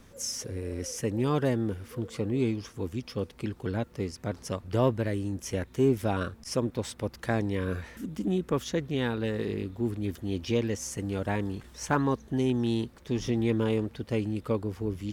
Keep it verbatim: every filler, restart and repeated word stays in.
Z seniorem funkcjonuje już w Łowiczu od kilku lat. To jest bardzo dobra inicjatywa. Są to spotkania w dni powszednie, ale głównie w niedzielę z seniorami samotnymi, którzy nie mają tutaj nikogo w Łowiczu.